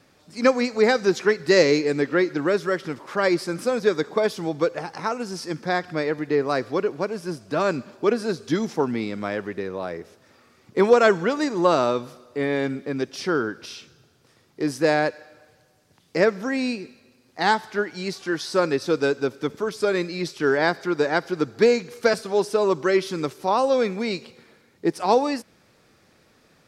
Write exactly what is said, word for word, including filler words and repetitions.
You know, we, we have this great day and the great the resurrection of Christ, and sometimes we have the question, well, but how does this impact my everyday life? What what has this done? What does this do for me in my everyday life? And what I really love in, in the church is that every after Easter Sunday, so the, the, the first Sunday in Easter, after the after the big festival celebration, the following week, it's always